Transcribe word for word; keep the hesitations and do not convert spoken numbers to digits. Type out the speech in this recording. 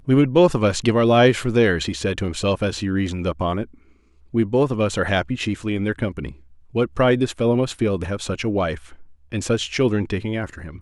We would both of us give our lives for theirs, he said to himself as he reasoned upon it. We both of us are happy chiefly in their company. What pride this fellow must feel to have such a wife, and such children taking after him.